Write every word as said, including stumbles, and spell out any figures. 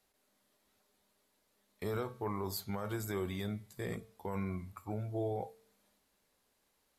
era por los mares de Oriente con rumbo